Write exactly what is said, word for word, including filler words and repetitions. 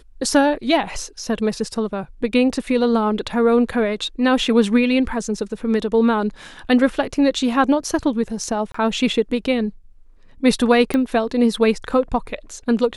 "Sir, yes," said Missus Tulliver, beginning to feel alarmed at her own courage, now she was really in presence of the formidable man, and reflecting that she had not settled with herself how she should begin. Mister Wakem felt in his waistcoat pockets, and looked